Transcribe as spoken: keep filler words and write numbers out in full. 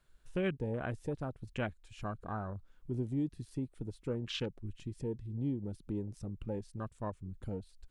Third day I set out with Jack to Shark Isle, with a view to seek for the strange ship which he said he knew must be in some place not far from the coast.